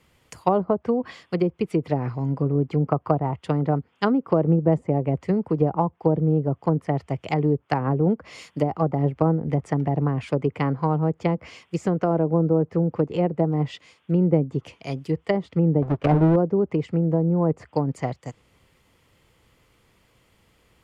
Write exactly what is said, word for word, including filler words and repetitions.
hallható, hogy egy picit ráhangolódjunk a karácsonyra. Amikor mi beszélgetünk, ugye akkor még a koncertek előtt állunk, de adásban december másodikán hallhatják, viszont arra gondoltunk, hogy érdemes mindegyik együttest, mindegyik előadót és mind a nyolc koncertet